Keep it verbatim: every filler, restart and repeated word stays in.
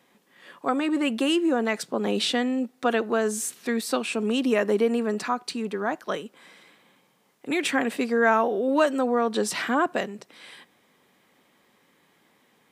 Or maybe they gave you an explanation, but it was through social media. They didn't even talk to you directly. And you're trying to figure out what in the world just happened.